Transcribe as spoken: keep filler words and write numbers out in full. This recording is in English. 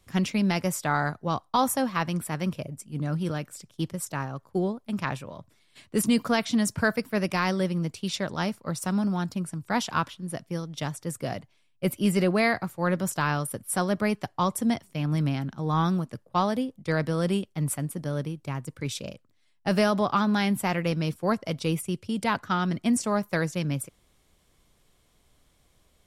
country megastar while also having seven kids. You know he likes to keep his style cool and casual. This new collection is perfect for the guy living the t-shirt life or someone wanting some fresh options that feel just as good. It's easy to wear, affordable styles that celebrate the ultimate family man, along with the quality, durability, and sensibility dads appreciate. Available online Saturday, May fourth at j c p dot com and in-store Thursday, May sixth.